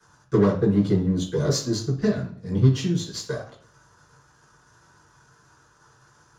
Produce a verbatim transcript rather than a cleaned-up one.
The weapon he can use best is the pen, and he chooses that.